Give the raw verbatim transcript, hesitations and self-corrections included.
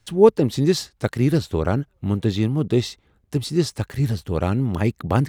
ژٕ ووت تمہِ سٕندِس تقریرس دوران، منتظمینو دٕسۍ تمہِ سٕندِس تقریرس دوران مایك بند